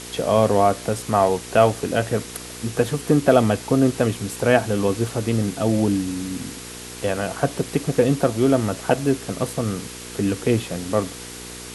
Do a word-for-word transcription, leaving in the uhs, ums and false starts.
اتش ار وقعدت اسمع وبتاع، وفي الاخر انت شفت انت لما تكون انت مش مستريح للوظيفة دي من اول، يعني حتى التكنيكال انترفيو لما تحدد كان اصلا في اللوكيشن برضه